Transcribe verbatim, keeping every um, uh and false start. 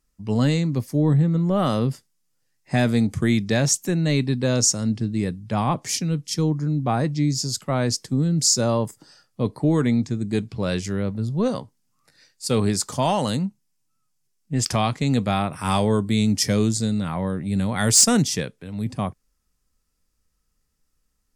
blame before him in love, having predestinated us unto the adoption of children by Jesus Christ to himself, according to the good pleasure of his will. So his calling is talking about our being chosen, our, you know, our sonship. And we talk